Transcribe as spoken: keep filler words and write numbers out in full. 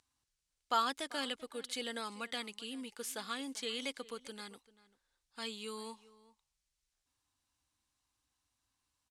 పాతకాలపు కుర్చీలను అమ్మటానికి మీకు సహాయం చేయలేకపోతున్నాను. అయ్యో.